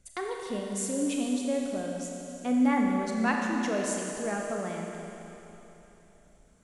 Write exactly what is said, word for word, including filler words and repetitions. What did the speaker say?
And the king soon changed their clothes, and then there was much rejoicing throughout the land.